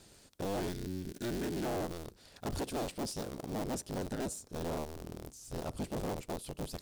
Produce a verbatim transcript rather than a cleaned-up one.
Euh, et même là, euh, après, tu vois, je pense, moi, moi ce qui m'intéresse, d'ailleurs, c'est, après, je pense, je pense surtout, c'est